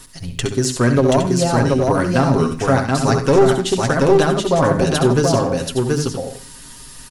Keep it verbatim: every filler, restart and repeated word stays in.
And he took his friend along his friend along where a number of traps like those which had trampled down the flower beds were visible.